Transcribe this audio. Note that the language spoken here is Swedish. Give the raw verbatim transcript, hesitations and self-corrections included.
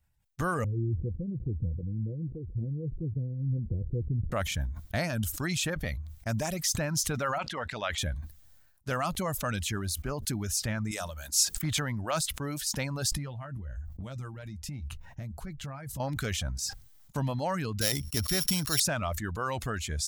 Burrow is the furniture company known for timeless design and thoughtful construction and free shipping, and that extends to their outdoor collection. Their outdoor furniture is built to withstand the elements, featuring rust-proof stainless steel hardware, weather-ready teak, and quick-dry foam cushions. For Memorial Day, get fifteen percent off your Burrow purchase